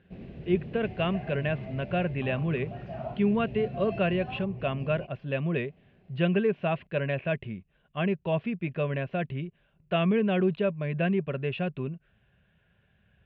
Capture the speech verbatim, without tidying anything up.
एकतर काम करण्यास नकार दिल्यामुळे किंवा ते अकार्यक्षम कामगार असल्यामुळे जंगले साफ करण्यासाठी आणि कॉफी पिकवण्यासाठी तामिळनाडूच्या मैदानी प्रदेशातून